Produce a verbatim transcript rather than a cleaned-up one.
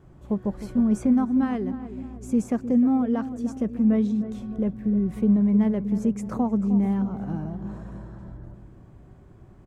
proportions. Et c'est normal. C'est certainement l'artiste la plus magique, la plus phénoménale, la plus extraordinaire. Euh,